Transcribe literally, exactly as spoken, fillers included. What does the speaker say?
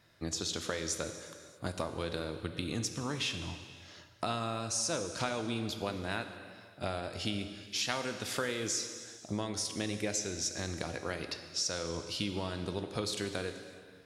It's just a phrase that I thought would uh, would be inspirational. Uh, so Kyle Weems won that. Uh, he shouted the phrase amongst many guesses and got it right. So he won the little poster that it